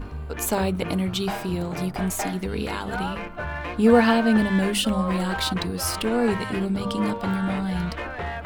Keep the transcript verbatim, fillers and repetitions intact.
Outside the energy field, you can see the reality. You are having an emotional reaction to a story that you were making up in your mind.